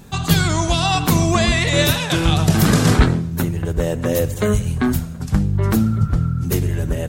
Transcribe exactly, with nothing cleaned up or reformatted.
Baby, the bad, bad thing. Baby, the bad,